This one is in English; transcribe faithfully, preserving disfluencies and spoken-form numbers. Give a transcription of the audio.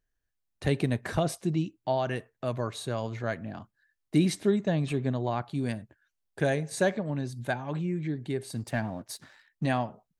taking a custody audit of ourselves right now. These three things are going to lock you in. Okay. Second one is value your gifts and talents. Now,